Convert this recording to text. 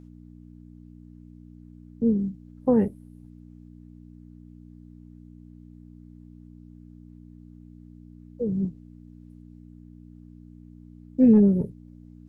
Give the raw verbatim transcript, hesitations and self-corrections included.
うん。はい。うん。うん。